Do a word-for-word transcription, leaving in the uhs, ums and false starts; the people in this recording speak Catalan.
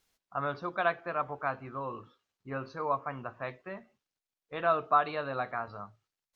Amb el seu caràcter apocat i dolç i el seu afany d'afecte, era el pària de la casa.